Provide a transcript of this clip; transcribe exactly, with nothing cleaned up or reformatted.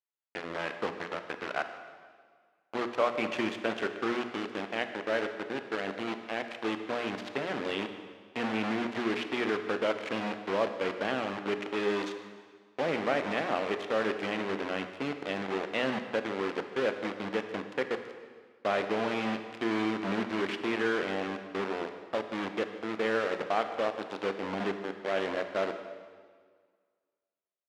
and uh, it filters up into that. We're talking to Spencer Cruz, who's an actor, writer, producer, and he's actually playing Stanley in the New Jewish Theater production Broadway Bound, which is playing right now. It started January the nineteenth and will end February the fifth. You can get some tickets by going to New Jewish Theater, and it will help you get through there. The box office is open Monday through Friday, and that's out of